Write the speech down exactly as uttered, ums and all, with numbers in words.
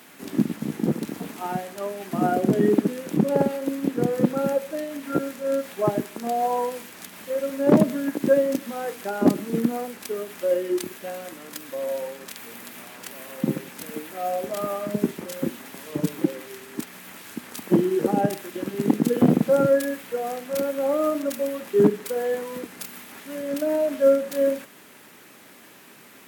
I know my way to splendor, my fingers are quite small. It'll never change my countenance to face the cannonball. Sing along, sing along, sing away. The height can easily perch on an on the boat is sail. Three landers in